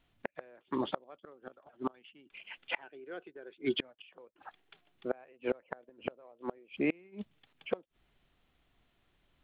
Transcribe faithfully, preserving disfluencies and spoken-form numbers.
مسابقات رویداد آزمایشی تغییراتی درش ایجاد شد و اجرا کرده میشد آزمایشی، چون